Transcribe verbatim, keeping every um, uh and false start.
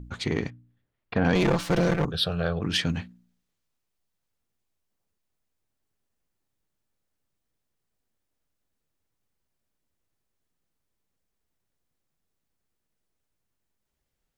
que, que han habido fuera de lo que son las evoluciones.